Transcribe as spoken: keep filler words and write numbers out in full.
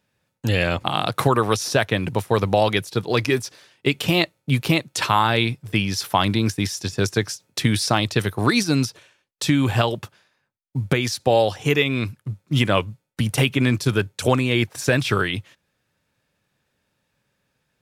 Yeah, uh, a quarter of a second before the ball gets to the, like it's it can't you can't tie these findings, these statistics to scientific reasons to help baseball hitting, you know, be taken into the twenty-eighth century.